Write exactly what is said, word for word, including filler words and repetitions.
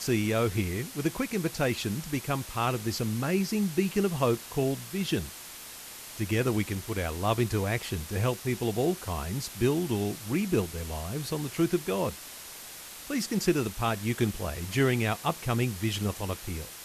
C E O here with a quick invitation to become part of this amazing beacon of hope called Vision. Together we can put our love into action to help people of all kinds build or rebuild their lives on the truth of God. Please consider the part you can play during our upcoming Vision-a-thon appeal.